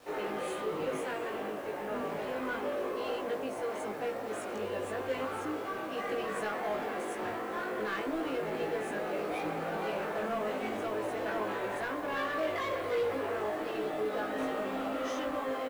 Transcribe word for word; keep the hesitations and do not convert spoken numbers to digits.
Има и написала съм пет книга за деца и три за оdrasle. Najnovija knjiga za djecu je zove se Ravno iz Ambrave, koju upravo knjigu koju danas promovišemo.